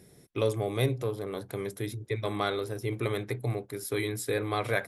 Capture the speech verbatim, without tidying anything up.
los momentos en los que me estoy sintiendo mal, o sea, simplemente como que soy un ser más reactivo